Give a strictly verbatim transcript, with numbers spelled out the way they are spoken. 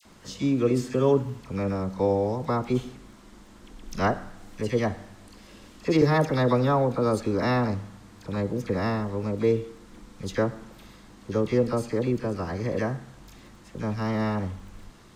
Triglycerol, thằng này là có ba pin. Đấy, được chưa nhỉ? Thế thì hai thằng này bằng nhau, ta giả sử A này, thằng này cũng phải A và thằng này B, được chưa? Thì đầu tiên ta sẽ đi ta giải cái hệ đã, sẽ là hai A này